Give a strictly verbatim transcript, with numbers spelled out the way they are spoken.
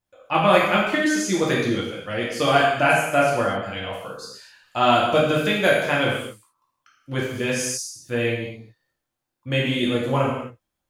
I'm like, I'm curious to see what they do with it, right? So I that's that's where I'm heading off first. Uh, but the thing that kind of with this thing, maybe like one of